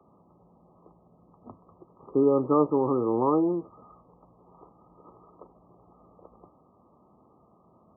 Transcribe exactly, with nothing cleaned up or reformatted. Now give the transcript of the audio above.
Keon Johnson will hit the Lions.